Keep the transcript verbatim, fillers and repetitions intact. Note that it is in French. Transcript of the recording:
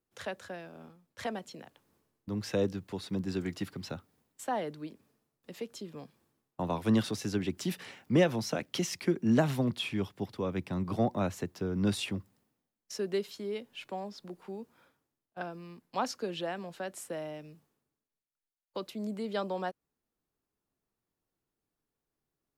très, très, euh, très matinale. Donc ça aide pour se mettre des objectifs comme ça ? Ça aide, oui, effectivement. On va revenir sur ces objectifs. Mais avant ça, qu'est-ce que l'aventure pour toi, avec un grand A, cette notion ? Se défier, je pense, beaucoup. Euh, moi, ce que j'aime, en fait, c'est quand une idée vient dans ma